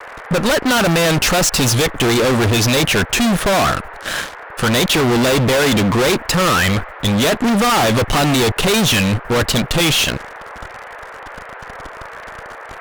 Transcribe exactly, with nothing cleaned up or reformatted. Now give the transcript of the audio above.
But let not a man trust his victory over his nature too far, for nature will lay buried a great time, and yet revive upon the occasion or temptation.